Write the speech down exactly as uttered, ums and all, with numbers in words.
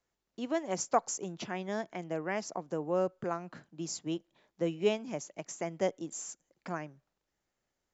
Even as stocks in China and the rest of the world plunged this week, the yuan has extended its climb.